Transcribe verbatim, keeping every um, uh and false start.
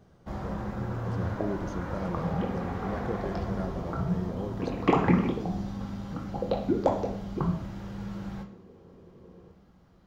Se puutus on päällä, näkötiedot herätävät, niin oikeasti.